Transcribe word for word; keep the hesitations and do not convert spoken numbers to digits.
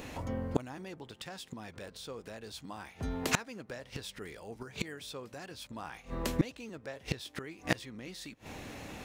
When I'm able to test my bet, so that is my. Having a bet history over here, so that is my. Making a bet history, as you may see.